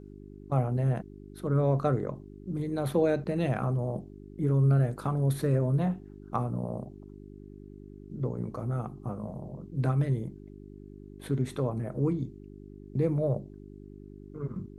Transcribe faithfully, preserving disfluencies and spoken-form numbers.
だからね、それはわかるよ。みんなそうやってね、あの、いろんなね、可能性をね、あの、どういうのかな、あの、ダメにする人はね、多い。でも、うん